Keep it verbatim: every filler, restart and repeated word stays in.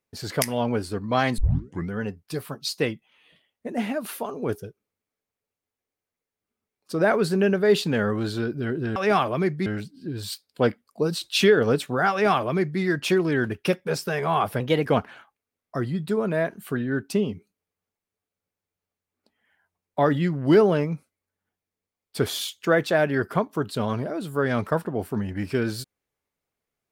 this is coming along with is their minds, they're in a different state, and they have fun with it. So that was an innovation there. It was a, there, there, rally on. Let me be, it was like, let's cheer. Let's rally on. Let me be your cheerleader to kick this thing off and get it going. Are you doing that for your team? Are you willing to stretch out of your comfort zone? That was very uncomfortable for me because